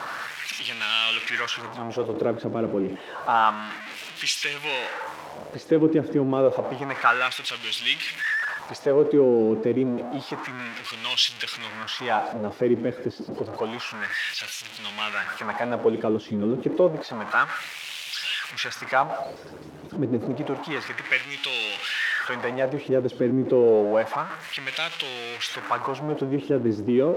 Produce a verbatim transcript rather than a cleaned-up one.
Για να ολοκληρώσω, γιατί νομίζω το τράβηξα πάρα πολύ. Um, πιστεύω, πιστεύω ότι αυτή η ομάδα θα πήγαινε καλά στο Champions League. Πιστεύω ότι ο Τερίμ είχε την γνώση, την τεχνογνωσία να φέρει παίχτες που θα κολλήσουν σε αυτή την ομάδα και να κάνει ένα πολύ καλό σύνολο και το έδειξε μετά ουσιαστικά με την Εθνική Τουρκίας, γιατί παίρνει το, το ενενήντα εννιά δύο χιλιάδες παίρνει το UEFA και μετά το, στο παγκόσμιο το δύο χιλιάδες δύο